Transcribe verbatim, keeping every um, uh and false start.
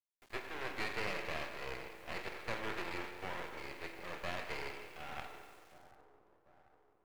This is a good day, a bad day. I discovered a new form of music on a bad day. Uh,